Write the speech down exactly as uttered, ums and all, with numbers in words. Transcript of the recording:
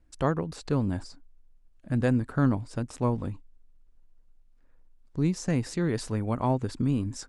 Startled stillness, and then the colonel said slowly, "Please say seriously what all this means."